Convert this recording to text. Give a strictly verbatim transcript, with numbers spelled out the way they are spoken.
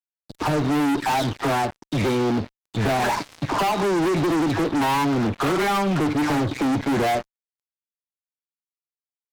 heavy, abstract game that probably would get a little bit long in the throwdown, but you can see through that